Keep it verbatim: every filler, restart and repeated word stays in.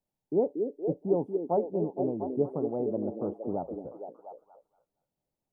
It, it feels frightening in a different way than the first two episodes.